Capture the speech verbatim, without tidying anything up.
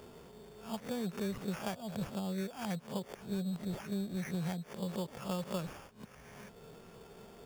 After this, the site of the story I poked in to see if he had photo purpose.